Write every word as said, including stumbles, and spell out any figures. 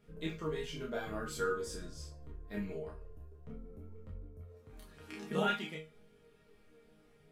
information about our services, and more. If you like, you can